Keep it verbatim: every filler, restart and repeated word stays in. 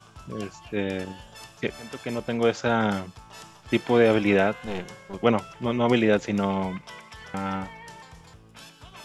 Este, siento que no tengo ese tipo de habilidad, de, bueno, no, no habilidad, sino uh,